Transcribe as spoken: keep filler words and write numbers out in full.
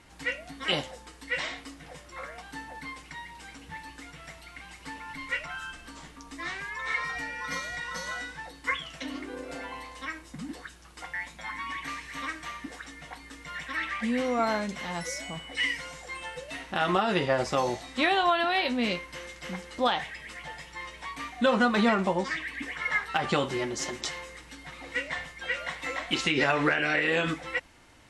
Eh. You are an asshole. Am I the asshole? You're the one who ate me! Bleh. No, not my yarn balls. I killed the innocent. You see how red I am?